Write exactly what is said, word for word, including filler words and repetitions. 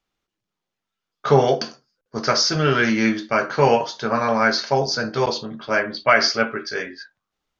Corp, but are similarly used by courts to analyze false endorsement claims by celebrities.